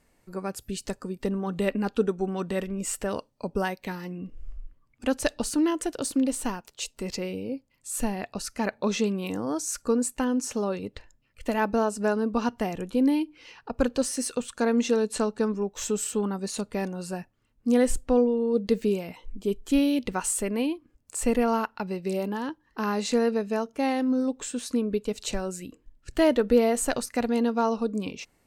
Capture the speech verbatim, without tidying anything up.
spíš takový ten moder, na tu dobu moderní styl oblékání. V roce osmnáct set osmdesát čtyři se Oscar oženil s Constance Lloyd, která byla z velmi bohaté rodiny a proto si s Oscarem žili celkem v luxusu na vysoké noze. Měli spolu dvě děti, dva syny, Cyrila a Viviana, a žili ve velkém luxusním bytě v Chelsea. V té době se Oscar věnoval hodně